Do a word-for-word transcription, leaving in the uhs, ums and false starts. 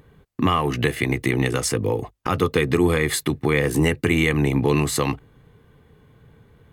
Má už definitívne za sebou a do tej druhej vstupuje s nepríjemným bonusom.